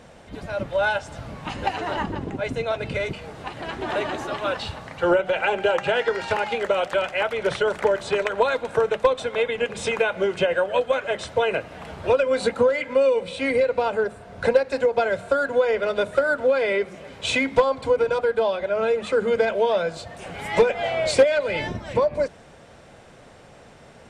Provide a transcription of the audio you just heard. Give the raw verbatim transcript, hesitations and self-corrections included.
Just had a blast. Icing on the cake. Thank you so much. Terrific. And uh, Jagger was talking about uh, Abby the surfboard sailor. Why, for the folks that maybe didn't see that move, Jagger, what, what? Explain it. Well, it was a great move. She hit about her, connected to about her third wave, and on the third wave, she bumped with another dog, and I'm not even sure who that was. But Stanley, bump with